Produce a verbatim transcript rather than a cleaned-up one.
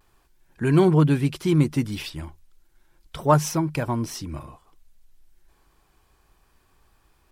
Le nombre de victimes est édifiant. trois cent quarante-six morts.